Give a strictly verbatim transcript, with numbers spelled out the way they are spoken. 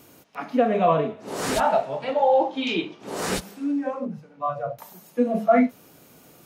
諦めが悪い。裏がとても大きい。普通にあるんですよね、麻雀。つっての最